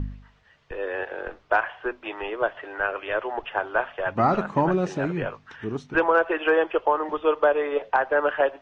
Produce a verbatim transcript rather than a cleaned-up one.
بحث بیمه وسیله نقلیه رو مکلف کرده. بله کاملا صحیحه، درسته. ضمانت اجرایی هم که قانونگذار برای عدم خرید